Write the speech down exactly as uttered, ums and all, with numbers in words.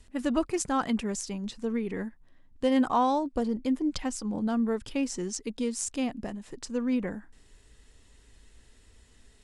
If the book is not interesting to the reader, then in all but an infinitesimal number of cases it gives scant benefit to the reader.